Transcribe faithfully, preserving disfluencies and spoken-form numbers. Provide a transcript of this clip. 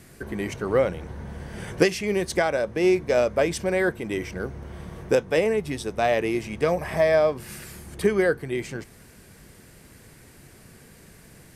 air conditioner running. This unit's got a big uh, basement air conditioner. The advantages of that is you don't have two air conditioners